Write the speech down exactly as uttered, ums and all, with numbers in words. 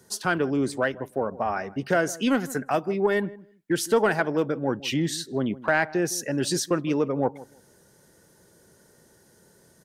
time to lose right before a bye, because even if it's an ugly win, you're still going to have a little bit more juice when you practice, and there's just going to be a little bit more